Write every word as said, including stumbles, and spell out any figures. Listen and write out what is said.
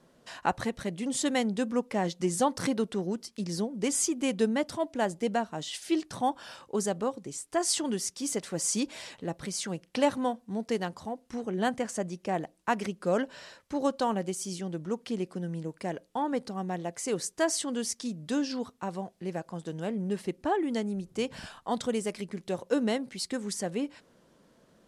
Après près d'une semaine de blocage des entrées d'autoroute, ils ont décidé de mettre en place des barrages filtrants aux abords des stations de ski. Cette fois-ci, la pression est clairement montée d'un cran pour l'intersyndicale agricole. Pour autant, la décision de bloquer l'économie locale en mettant à mal l'accès aux stations de ski deux jours avant les vacances de Noël ne fait pas l'unanimité entre les agriculteurs eux-mêmes, puisque vous savez,